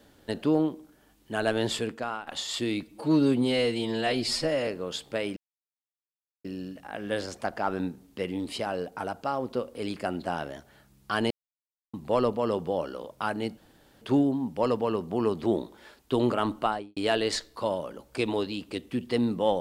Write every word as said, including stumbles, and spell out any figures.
Netun, nella mensurca sui cudugni in laisego, spei le staccavano per un fial alla pauto e li cantavano. Ane bolo bolo bolo, ane tum bolo bolo bolo dun, tu un gran pai alle scolo, che modi che tu tembo.